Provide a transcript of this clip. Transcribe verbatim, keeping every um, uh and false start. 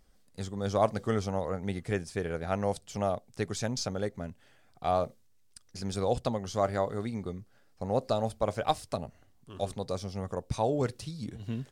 eins og eins og Arnar Gunnlaugsson á mikið kredit fyrir því hann oft svona tekur sensa með leikmenn að til dæmis að það Óttar Magnús var hjá, hjá Víkingum þá notaði hann oft bara fyrir aftanan mm-hmm. oft notaði svona svona eitthvað power tíu mm-hmm.